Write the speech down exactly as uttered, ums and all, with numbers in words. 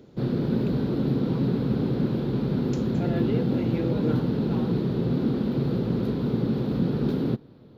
Королева юга.